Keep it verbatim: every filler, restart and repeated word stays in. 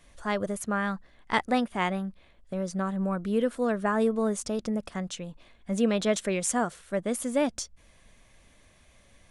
replied with a smile, at length adding, "There is not a more beautiful or valuable estate in the country, as you may judge for yourself, for this is it."